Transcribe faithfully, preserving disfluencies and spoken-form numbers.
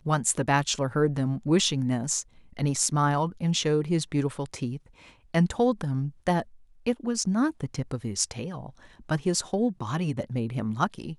Once the bachelor heard them wishing this, and he smiled and showed his beautiful teeth, and told them that it was not the tip of his tail, but his whole body that made him lucky.